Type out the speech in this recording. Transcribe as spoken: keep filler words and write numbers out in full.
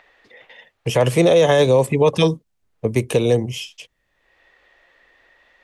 مش عارفين اي حاجة، هو في بطل ما بيتكلمش.